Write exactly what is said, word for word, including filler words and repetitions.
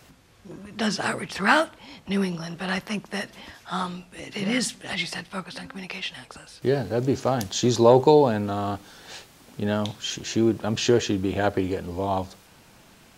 does outreach throughout New England, but I think that um, it, it is, as you said, focused on communication access. Yeah, that'd be fine. She's local, and uh, you know, she, she would. I'm sure she'd be happy to get involved.